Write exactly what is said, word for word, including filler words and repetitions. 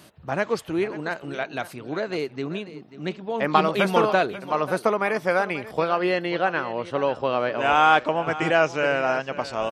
van a construir una, la, la figura de, de, un, de un equipo en baloncesto, inmortal. ¿En baloncesto lo merece, Dani? ¿Juega bien y gana o solo juega bien? Ya, ¿cómo me tiras eh, el año pasado?